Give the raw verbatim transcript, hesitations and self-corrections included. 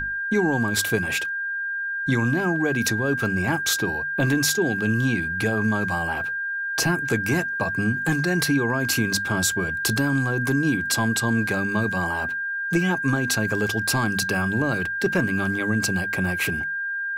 You're almost finished. You're now ready to open the App Store and install the new Go mobile app. Tap the Get button and enter your iTunes password to download the new TomTom Go mobile app. The app may take a little time to download, depending on your internet connection.